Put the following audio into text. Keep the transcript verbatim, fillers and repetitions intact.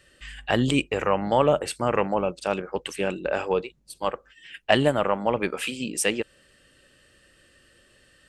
قال لي الرماله اسمها الرماله بتاع اللي بيحطوا فيها القهوه دي اسمها الر- قال لي انا الرماله بيبقى فيه زي